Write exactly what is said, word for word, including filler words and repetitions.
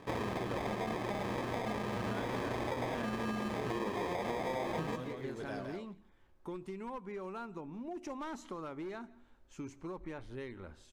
Sanedrín continuó violando mucho más todavía sus propias reglas.